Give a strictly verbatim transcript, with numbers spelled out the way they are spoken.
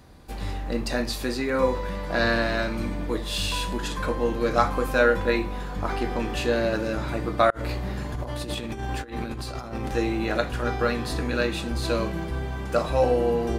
intense physio, um, which which is coupled with aquatherapy, acupuncture, the hyperbaric oxygen treatments and the electronic brain stimulation. So the whole